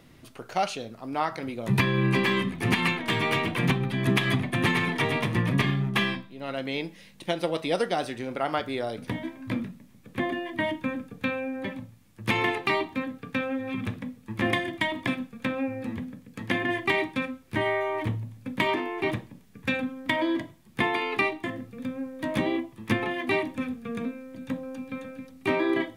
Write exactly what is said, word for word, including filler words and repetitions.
percussion, I'm not going to be going, you know what I mean? Depends on what the other guys are doing, but I might be like,